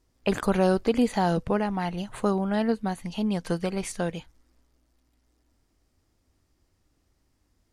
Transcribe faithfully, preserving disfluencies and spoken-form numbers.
El correo utilizado por Amalia fue uno de los más ingeniosos de la historia.